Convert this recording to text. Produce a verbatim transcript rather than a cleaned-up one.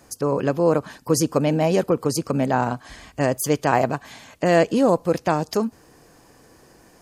questo lavoro, così come Meyerhold, così come la eh, Tsvetaeva. Eh, io ho portato